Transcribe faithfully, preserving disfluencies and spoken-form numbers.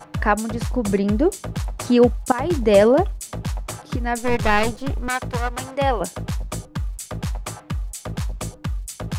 acabam descobrindo que o pai dela, que na verdade matou a mãe dela.